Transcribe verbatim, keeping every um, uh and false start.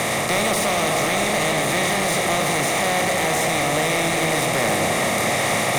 Daniel saw a dream and visions of his head as he lay in his bed.